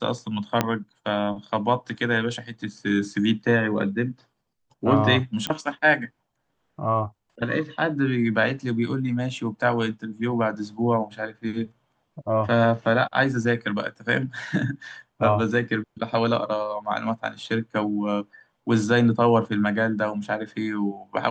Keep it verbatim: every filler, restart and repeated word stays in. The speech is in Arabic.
اصلا متخرج، فخبطت كده يا باشا حته السي في بتاعي وقدمت، وقلت اه. ايه مش هخسر حاجه. اه. فلقيت حد بيبعت لي وبيقول لي ماشي وبتاع، وانترفيو بعد اسبوع ومش عارف ايه. ف... اه. فلا عايز اذاكر بقى، انت فاهم. اه. فبذاكر، بحاول اقرا معلومات عن الشركه و... وازاي نطور في المجال ده ومش عارف ايه، وبحاول